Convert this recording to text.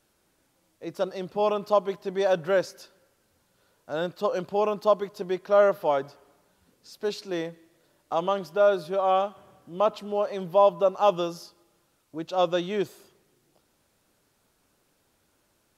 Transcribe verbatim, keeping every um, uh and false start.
It's an important topic to be addressed, an important topic to be clarified, especially amongst those who are much more involved than others, which are the youth.